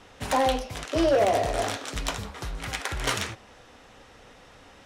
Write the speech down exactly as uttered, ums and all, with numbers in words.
Right here.